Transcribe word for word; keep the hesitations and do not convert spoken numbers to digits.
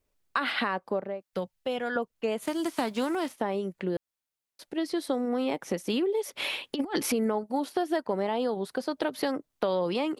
Ajá, correcto, pero lo que es el desayuno está incluido. Los precios son muy accesibles. Igual, si no gustas de comer ahí o buscas otra opción, todo bien.